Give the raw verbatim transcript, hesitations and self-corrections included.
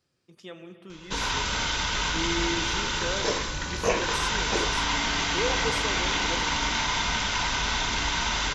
E tinha muito isso de gincana de feira de ciências. Eu, pessoalmente,